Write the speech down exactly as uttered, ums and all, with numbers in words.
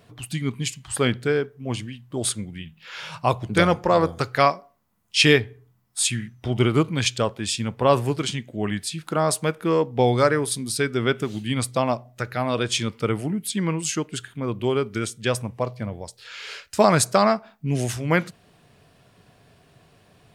постигнат нищо последните, може би, осем години. Ако да, те направят да. така, че си подредат нещата и си направят вътрешни коалиции, в крайна сметка България осемдесет и девета година стана така наречената революция, именно защото искахме да дойде дясна партия на власт. Това не стана, но в момента